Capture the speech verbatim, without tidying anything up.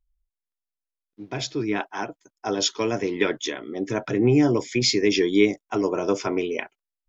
Va estudiar art a l'Escola de Llotja mentre aprenia l'ofici de joier a l'obrador familiar.